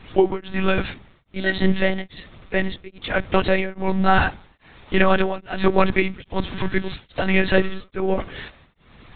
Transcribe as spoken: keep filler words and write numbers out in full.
For where does he live? He lives in Venice, Venice Beach. I've not tell you more than that. You know, I don't want, I don't want to be responsible for people standing outside his door.